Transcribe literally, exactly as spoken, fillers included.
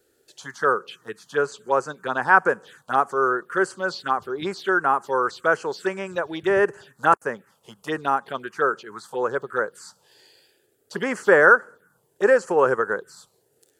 to church. It just wasn't going to happen. Not for Christmas, not for Easter, not for special singing that we did, nothing. He did not come to church. It was full of hypocrites. To be fair, it is full of hypocrites.